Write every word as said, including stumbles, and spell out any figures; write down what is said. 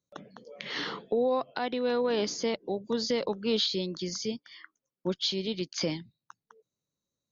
uwo ari we wese uguze ubwishingizi buciriritse